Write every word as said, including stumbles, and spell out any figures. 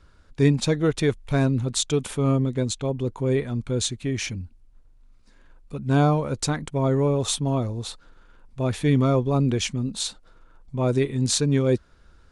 The integrity of Penn had stood firm against obloquy and persecution. But now, attacked by royal smiles, by female blandishments, by the insinuating